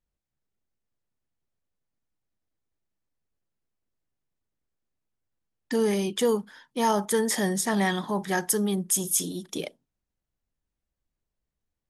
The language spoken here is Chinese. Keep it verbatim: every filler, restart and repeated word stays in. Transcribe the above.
对，就要真诚善良，然后比较正面积极一点。